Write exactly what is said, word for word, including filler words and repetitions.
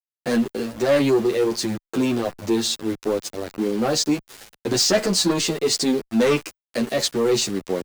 And uh, there you'll be able to clean up this report like really nicely. The second solution is to make an exploration report.